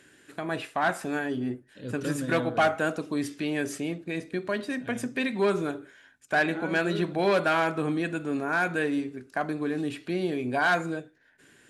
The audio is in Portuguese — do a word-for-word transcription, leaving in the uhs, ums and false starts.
Fica mais fácil, né? E Eu você não precisa se também, preocupar velho. tanto com o espinho assim, porque espinho pode ser, pode ser É. perigoso, né? Você tá ali Ah, comendo de tô... boa, dá uma dormida do nada e acaba engolindo espinho, engasga.